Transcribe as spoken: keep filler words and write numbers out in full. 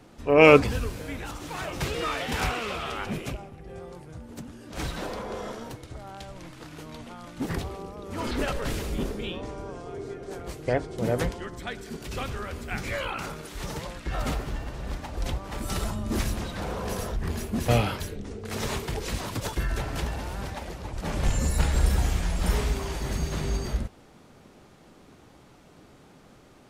Ugh. Okay, whatever. Your Titan's under attack. Uh.